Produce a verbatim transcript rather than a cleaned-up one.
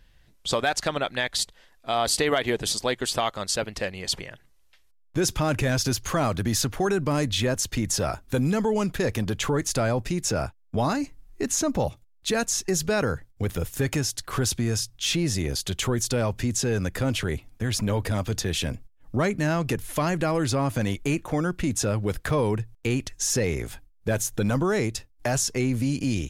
So that's coming up next. Uh, stay right here. This is Lakers Talk on seven ten E S P N. This podcast is proud to be supported by Jets Pizza, the number one pick in Detroit-style pizza. Why? It's simple. Jets is better. With the thickest, crispiest, cheesiest Detroit-style pizza in the country, there's no competition. Right now, get five dollars off any eight-corner pizza with code eight save. That's the number eight, S A V E.